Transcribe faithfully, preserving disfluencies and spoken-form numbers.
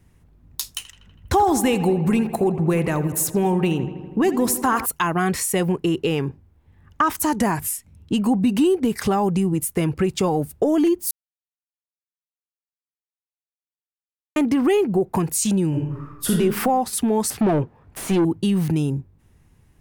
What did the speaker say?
Thursday go bring cold weather with small rain wey go start around seven a m After that, e go begin dey cloudy with temperature of only two, and the rain go continue to dey fall small small till evening.